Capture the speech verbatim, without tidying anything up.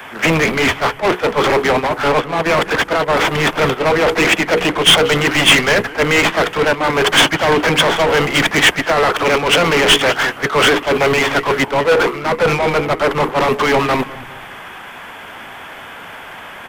w innych miejscach w Polsce to zrobiono. Rozmawiam w tych sprawach z ministrem zdrowia, w tej chwili takiej potrzeby nie widzimy. Te miejsca, które mamy w szpitalu tymczasowym i w tych szpitalach, które możemy jeszcze wykorzystać na miejsca covidowe, na ten moment na pewno gwarantują nam